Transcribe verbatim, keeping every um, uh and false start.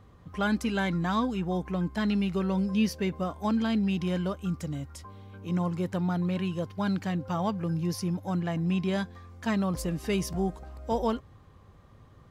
Planti line now i walk long tanimigo long newspaper online media lo internet. In all get a man meri got one kind power blong use him online media, kind also Facebook or all